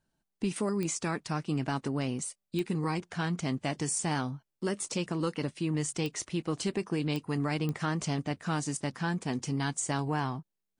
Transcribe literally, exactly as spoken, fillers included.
Before we start talking about the ways you can write content that does sell, let's take a look at a few mistakes people typically make when writing content that causes that content to not sell well.